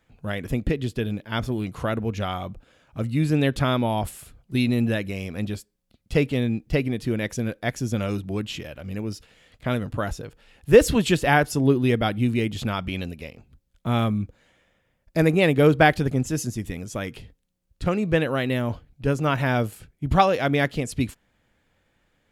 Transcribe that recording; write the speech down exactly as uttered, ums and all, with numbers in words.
right? I think Pitt just did an absolutely incredible job of using their time off leading into that game and just taking taking it to an X and, X's and O's woodshed. I mean, it was kind of impressive. This was just absolutely about U V A just not being in the game. Um, and again, it goes back to the consistency thing. It's like Tony Bennett right now does not have, he probably, I mean, I can't speak.